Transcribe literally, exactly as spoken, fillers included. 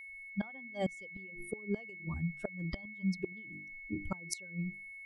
"Not unless it be a four-legged one from the dungeons beneath," replied Surrey.